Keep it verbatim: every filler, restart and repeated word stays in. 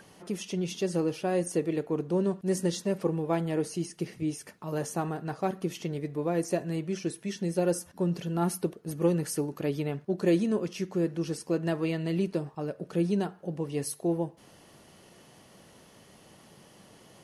На Харківщині ще залишається біля кордону незначне формування російських військ, але саме на Харківщині відбувається найбільш успішний зараз контрнаступ Збройних сил України. Україну очікує дуже складне воєнне літо, але Україна обов'язково